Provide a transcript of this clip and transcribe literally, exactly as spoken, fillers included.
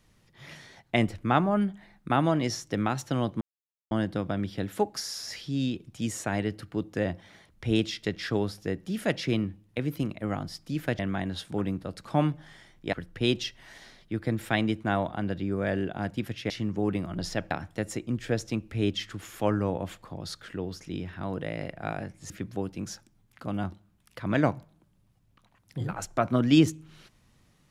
And Mammon, Mammon is the masternode monitor by Michael Fuchs. He decided to put the page that shows the DeFi chain, everything around DeFi chain voting dot com, yeah, page. You can find it now under the U R L uh, DeFi chain voting on a separate. That's an interesting page to follow, of course, closely how the uh, voting's gonna come along. Last but not least,